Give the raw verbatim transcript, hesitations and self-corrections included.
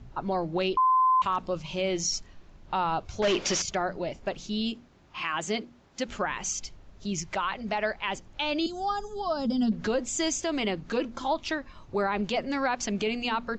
more weight top of his uh, plate to start with, but he hasn't depressed. He's gotten better, as anyone would in a good system, in a good culture, where I'm getting the reps, I'm getting the opportunity.